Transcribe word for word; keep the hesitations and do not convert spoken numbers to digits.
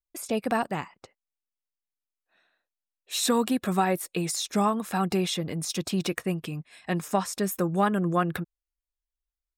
mistake about that. Shogi provides a strong foundation in strategic thinking and fosters the one-on-one com-